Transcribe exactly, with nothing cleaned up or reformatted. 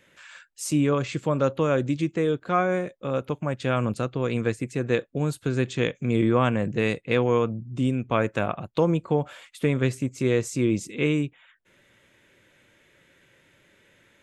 C E O și fondator al Digitail, care uh, tocmai ce a anunțat o investiție de unsprezece milioane de euro din partea Atomico. Este o investiție Series A.